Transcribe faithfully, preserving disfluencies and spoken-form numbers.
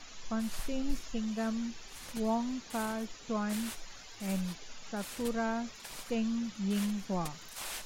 Constance Singham, Wong Kar Chuan and Sakura Teng Ying Hua.